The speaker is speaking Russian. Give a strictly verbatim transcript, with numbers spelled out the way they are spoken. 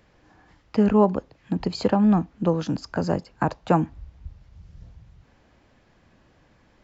ты робот но ты все равно должен сказать артем